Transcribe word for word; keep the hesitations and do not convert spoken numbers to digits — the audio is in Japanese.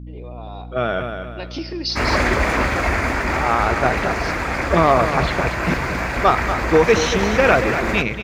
には、はい、寄付してしまう。ああ、確かに。まあ、どうせ死んだらですね。